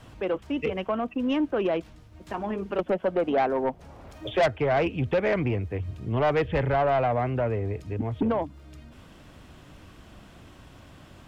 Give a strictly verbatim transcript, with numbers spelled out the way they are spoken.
pero sí, sí tiene conocimiento y ahí estamos en procesos de diálogo. O sea que hay, y usted ve ambiente, no la ve cerrada a la banda de, de, de no hacer. No.